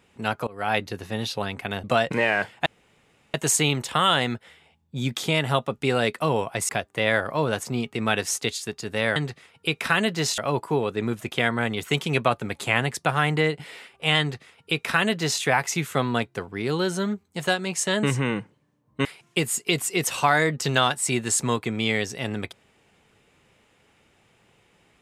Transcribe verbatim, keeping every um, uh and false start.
knuckle ride to the finish line kind of. But yeah. at the same time, you can't help but be like, oh, I cut there. Or, oh, that's neat. They might have stitched it to there. And it kind of just, oh, cool. They moved the camera and you're thinking about the mechanics behind it. And it kind of distracts you from like the realism, if that makes sense. Mm-hmm. It's, it's, it's hard to not see the smoke and mirrors and the mechanics.